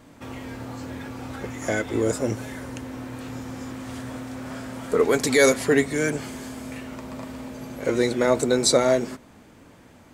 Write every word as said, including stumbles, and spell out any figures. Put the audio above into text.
Pretty happy with them. But it went together pretty good. Everything's mounted inside.